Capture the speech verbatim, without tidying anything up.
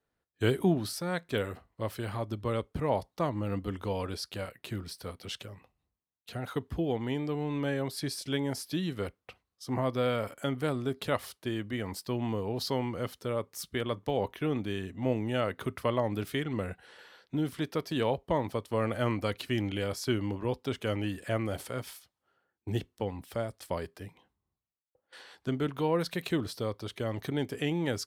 Jag är osäker varför jag hade börjat prata med den bulgariska kulstöterskan. Kanske påminde hon mig om sysslingen Styvert, som hade en väldigt kraftig benstomme och som efter att spelat bakgrund i många Kurt Wallander-filmer nu flyttat till Japan för att vara den enda kvinnliga sumobrotterskan i N F F, Nippon Fat Fighting. Den bulgariska kulstöterskan kunde inte engelska